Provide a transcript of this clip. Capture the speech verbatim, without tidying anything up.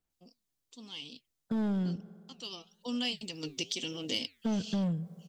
都内、うん。あとはオンラインでもできるので、うんうん。